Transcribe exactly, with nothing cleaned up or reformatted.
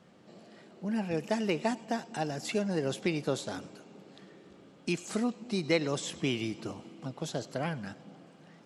Una realtà legata all'azione dello Spirito Santo. I frutti dello Spirito, una cosa strana.